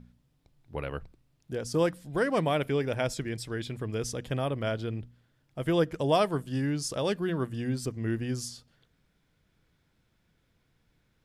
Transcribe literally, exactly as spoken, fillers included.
whatever. Yeah, so like right in my mind, I feel like that has to be inspiration from this. I cannot imagine. I feel like a lot of reviews. I like reading reviews of movies.